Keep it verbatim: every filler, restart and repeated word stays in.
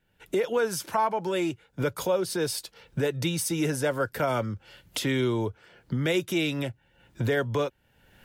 It was probably the closest that D C has ever come to making their book